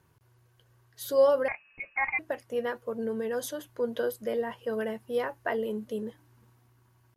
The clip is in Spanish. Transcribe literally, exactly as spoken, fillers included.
Su obra está repartida por numerosos puntos de la geografía palentina.